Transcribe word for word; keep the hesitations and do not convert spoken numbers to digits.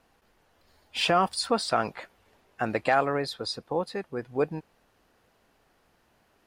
Shafts were sunk, and the galleries were supported with wooden